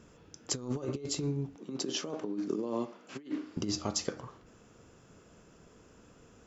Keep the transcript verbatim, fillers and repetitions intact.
To avoid getting into trouble with the law, read this article.